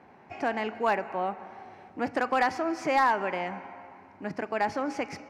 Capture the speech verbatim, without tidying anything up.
En el cuerpo, nuestro corazón se abre, nuestro corazón se expande.